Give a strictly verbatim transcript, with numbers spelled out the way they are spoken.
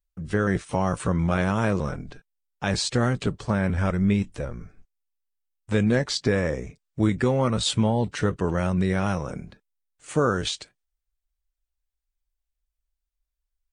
very far from my island. I start to plan how to meet them. The next day, we go on a small trip around the island. First,